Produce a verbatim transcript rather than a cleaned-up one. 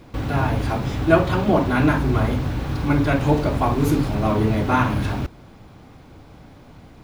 ได้ครับแล้วทั้งหมดนั้นนะคุณไหมมันกระทบกับความรู้สึกของเรายังไงบ้างครับ